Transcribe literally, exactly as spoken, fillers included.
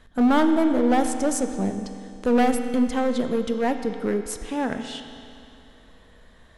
Among them, the less disciplined, the less intelligently directed groups perish.